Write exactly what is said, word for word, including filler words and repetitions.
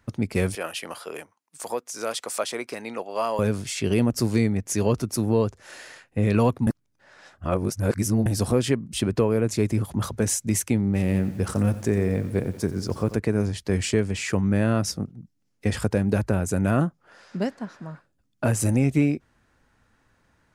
מכאב של אנשים אחרים. לפחות זו השקפה שלי, כי אני נורא אוהב שירים עצובים, יצירות עצובות, לא רק אני זוכר שבתור ילד שהייתי מחפש דיסקים בחנויות, וזוכר את הקטע הזה שאתה יושב ושומע, יש לך את העמדת ההאזנה? בטח, מה? אז אני הייתי